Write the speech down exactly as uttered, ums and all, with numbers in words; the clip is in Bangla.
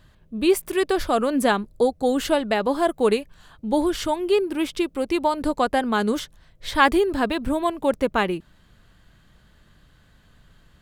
বিস্তৃত সরঞ্জাম ও কৌশল ব্যবহার করে বহু সঙ্গীন দৃষ্টি প্রতিবন্ধকতার মানুষ স্বাধীনভাবে ভ্রমণ করতে পারে।